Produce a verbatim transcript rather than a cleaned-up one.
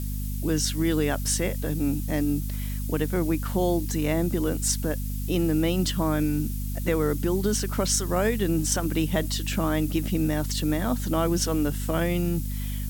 was really upset and, and whatever. We called the ambulance, but in the meantime, there were builders across the road and somebody had to try and give him mouth to mouth. And I was on the phone